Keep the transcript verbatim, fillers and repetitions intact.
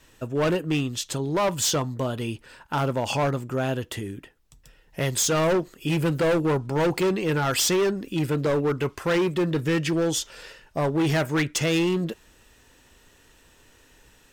of what it means to love somebody out of a heart of gratitude. And so, even though we're broken in our sin, even though we're depraved individuals, uh, we have retained